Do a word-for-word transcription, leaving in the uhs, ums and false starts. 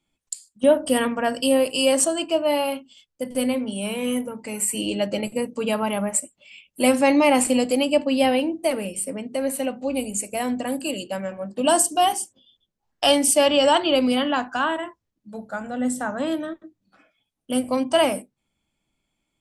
Yo quiero, en verdad, y, y eso de que de, de tener miedo, que si lo tiene que pullar varias veces. La enfermera, si lo tiene que pullar veinte veces, veinte veces lo puñan y se quedan tranquilitas, mi amor. Tú las ves en seriedad y le miran la cara, buscándole esa vena. Le encontré.